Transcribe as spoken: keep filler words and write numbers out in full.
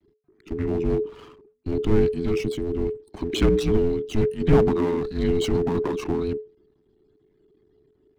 就比方说，我对一件事情我就很偏执，我就一定要把它以人性化把它搞出来。